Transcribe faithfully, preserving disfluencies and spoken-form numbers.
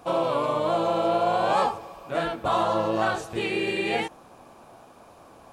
Oh, dan balas